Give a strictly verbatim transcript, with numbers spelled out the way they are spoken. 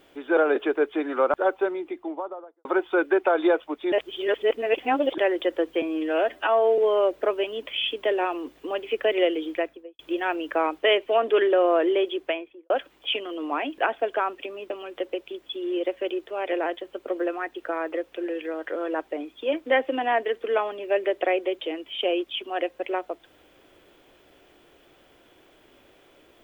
vizările cetățenilor. Ați amintit cumva, dar dacă vreți să detaliați puțin. Negocierile ale cetățenilor au provenit și de la modificările legislative și dinamica pe fondul legii pensiilor și nu numai, astfel că am primit de multe petiții referitoare la această problematică a drepturilor la pensie. De asemenea, dreptul la un nivel de trai decent și aici mă refer la faptul